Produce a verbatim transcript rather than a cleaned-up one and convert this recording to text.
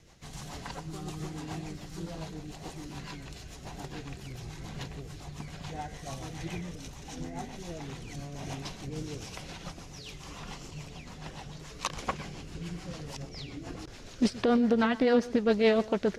ಇಷ್ಟೊಂದು ನಾಟಿ ಔಷಧಿ ಬಗ್ಗೆ ಕೊಟ್ಟದ